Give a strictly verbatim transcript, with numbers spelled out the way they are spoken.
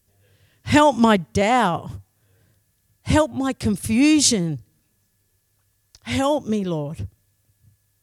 Help my doubt. Help my confusion. Help me, Lord.